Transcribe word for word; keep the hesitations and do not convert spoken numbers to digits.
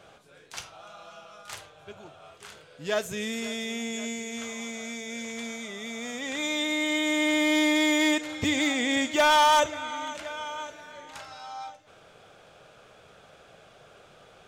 Yazid Tijaan